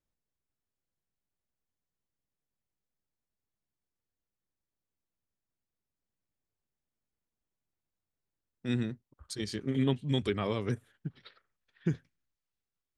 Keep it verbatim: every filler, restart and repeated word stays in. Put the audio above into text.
Uhum. Sim, sim. Não, não tem nada a ver.